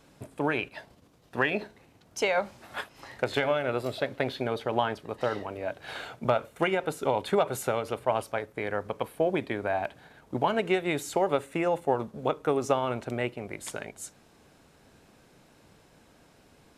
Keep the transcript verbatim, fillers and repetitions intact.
Three. Three? Two. Because Joanna doesn't think she knows her lines for the third one yet. But three episodes, oh, two episodes of Frostbite Theater. But before we do that, we want to give you sort of a feel for what goes on into making these things.